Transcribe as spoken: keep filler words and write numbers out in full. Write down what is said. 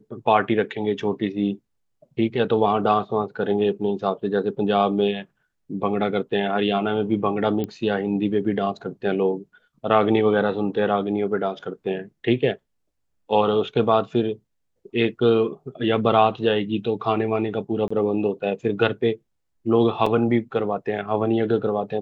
Party रखेंगे छोटी सी। ठीक है, तो वहाँ डांस वांस करेंगे अपने हिसाब से, जैसे पंजाब में भंगड़ा करते हैं, हरियाणा में भी भंगड़ा मिक्स या हिंदी पे भी डांस करते हैं लोग। रागनी वगैरह सुनते हैं, रागनियों पे डांस करते हैं। ठीक है। और उसके बाद फिर एक, या बारात जाएगी तो खाने वाने का पूरा प्रबंध होता है। फिर घर पे लोग हवन भी करवाते हैं, हवन यज्ञ करवाते हैं